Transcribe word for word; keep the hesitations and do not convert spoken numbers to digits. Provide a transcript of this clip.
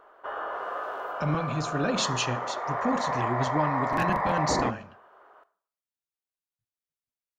Among his relationships reportedly was one with Leonard Bernstein.